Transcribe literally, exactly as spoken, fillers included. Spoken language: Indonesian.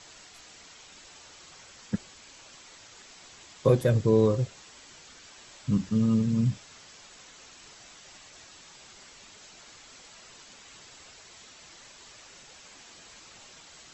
Oh, campur. Mm-mm.